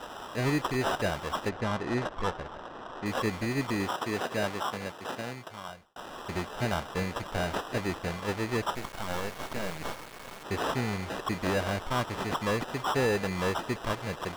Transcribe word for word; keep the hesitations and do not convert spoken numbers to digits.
Notice to the status that God is perfect. It is the ability to establish and at the same time that it cannot bring to pass everything that it is desirous to change. This seems to be a hypothesis most absurd and most repugnant